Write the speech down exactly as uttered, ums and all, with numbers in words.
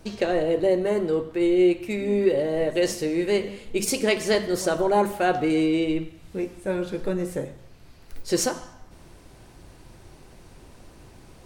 K L M N O P Q R S T U V X Y Z, nous savons l'alphabet. Oui, ça je connaissais. C'est ça ?